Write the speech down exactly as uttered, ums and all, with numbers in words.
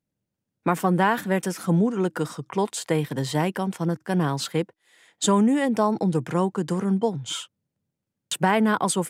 Maar vandaag werd het gemoedelijke geklots tegen de zijkant van het kanaalschip zo nu en dan onderbroken door een bons. Het is bijna alsof